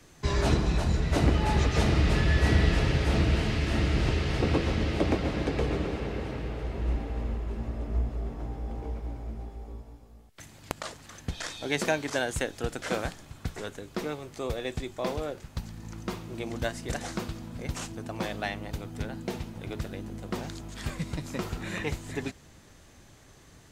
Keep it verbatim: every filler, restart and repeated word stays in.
Okey, sekarang kita nak set throttle curve eh. Throttle curve untuk electric power mungkin mudah sikit lah. Okey, terutama yang lain punya helikopter lah. Helikopter lain tetap lah. Okay, kita